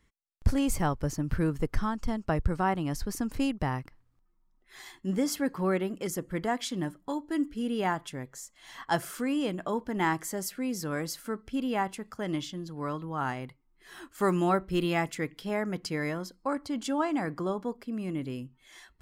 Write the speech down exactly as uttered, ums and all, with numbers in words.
Please help us improve the content by providing us with some feedback. This recording is a production of Open Pediatrics, a free and open access resource for pediatric clinicians worldwide. For more pediatric care materials or to join our global community,